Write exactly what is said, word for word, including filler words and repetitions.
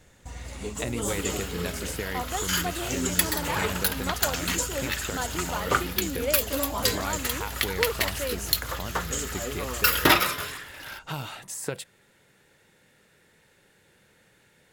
any way to get the necessary permissions handled in time. You can't start tomorrow. You need to drive halfway across this continent to get there. It's such